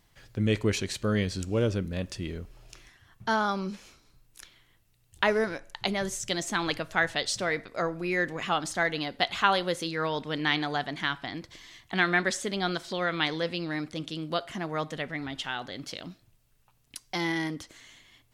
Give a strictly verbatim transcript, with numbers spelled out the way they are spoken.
the Make-A-Wish experiences. What has it meant to you? Um, I remember, I know this is going to sound like a far-fetched story or weird how I'm starting it, but Hallie was a year old when nine eleven happened. And I remember sitting on the floor of my living room thinking, what kind of world did I bring my child into? And